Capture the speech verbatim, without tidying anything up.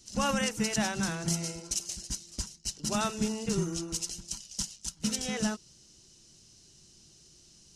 Pobre será nane, guamindu.